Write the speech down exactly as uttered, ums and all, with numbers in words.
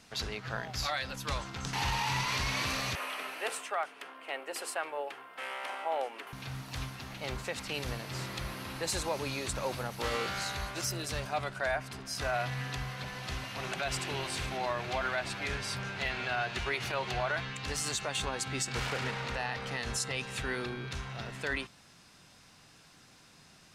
of the occurrence. All right, let's roll. This truck can disassemble a home in fifteen minutes. This is what we use to open up roads. This is a hovercraft. It's uh, one of the best tools for water rescues in uh, debris-filled water. This is a specialized piece of equipment that can snake through uh, thirty